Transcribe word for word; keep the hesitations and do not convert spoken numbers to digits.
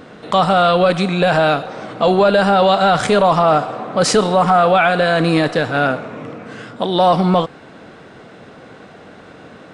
حقها وجلها أولها وآخرها وسرها وعلانيتها. اللهم